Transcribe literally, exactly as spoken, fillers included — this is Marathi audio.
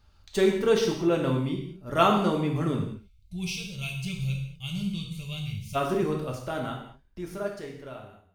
चैत्र शुक्ल नवमी रामनवमी म्हणून कोशल राज्यभर आनंदोत्सवाने साजरी होत असताना तिसरा चैत्र आला.